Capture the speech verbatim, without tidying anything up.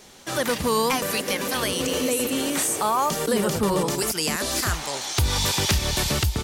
Liverpool, everything for ladies. Ladies of Liverpool with Leanne Campbell.